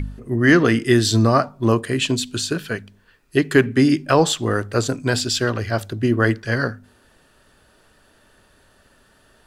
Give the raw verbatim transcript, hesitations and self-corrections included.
really is not location specific. It could be elsewhere. It doesn't necessarily have to be right there.